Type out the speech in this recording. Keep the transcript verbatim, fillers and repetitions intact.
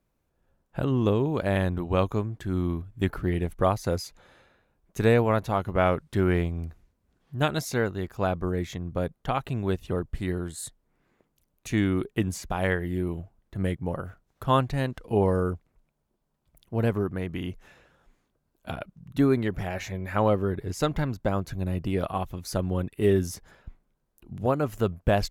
Hello and welcome to The Creative Process. Today I want to talk about doing not necessarily a collaboration, but talking with your peers to inspire you to make more content or whatever it may be. Uh, doing your passion, however it is, sometimes bouncing an idea off of someone is one of the best